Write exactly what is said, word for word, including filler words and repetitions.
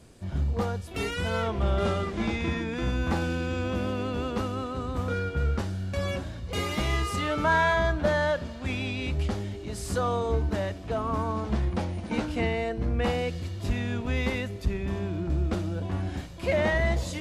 What's become of you? Is your mind that weak? Your soul that gone? You can't make two with two. Can't you